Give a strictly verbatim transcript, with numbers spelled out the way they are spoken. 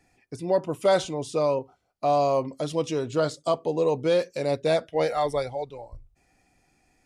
It's more professional. So um, I just want you to dress up a little bit. And at that point, I was like, hold on.